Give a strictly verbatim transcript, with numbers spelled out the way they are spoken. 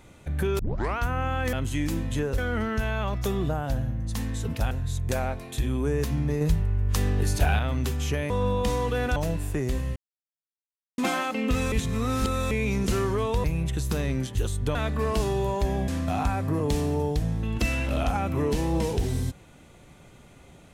Sometimes you just turn out the lines. Sometimes got to admit it's time to change, and I don't fit. My bluish greens are orange, cause things just don't. I grow old, I grow old, I grow old.